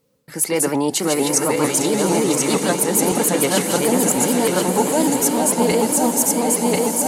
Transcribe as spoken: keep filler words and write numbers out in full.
исследований человеческого поведения и процессов, происходящих в организме, в буквальном смысле, в смысле